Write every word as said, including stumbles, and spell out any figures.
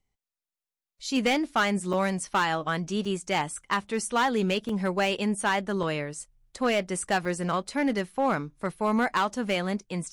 She then finds Lauren's file on Dee Dee's desk. After slyly making her way inside the lawyers, Toya discovers an alternative forum for former Altovalent inst-